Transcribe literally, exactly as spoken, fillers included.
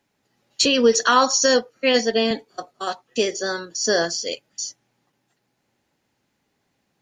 She was also president of Autism Sussex.